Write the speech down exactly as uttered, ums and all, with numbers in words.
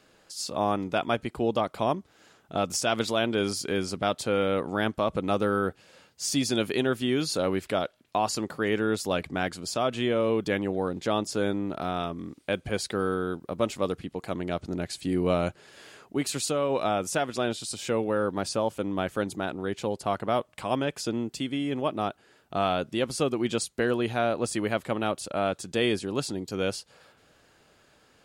on that might be cool dot com. Uh, the Savage Land is is about to ramp up another season of interviews. Uh, we've got awesome creators like Mags Visaggio, Daniel Warren Johnson, um, Ed Piskor, a bunch of other people coming up in the next few uh, weeks or so. Uh, the Savage Land is just a show where myself and my friends Matt and Rachel talk about comics and T V and whatnot. Uh, the episode that we just barely had, let's see, we have coming out uh, today as you're listening to this,